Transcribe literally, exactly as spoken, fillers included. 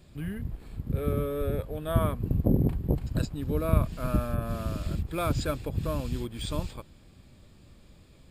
Euh, on a à ce niveau-là un plat assez important au niveau du centre.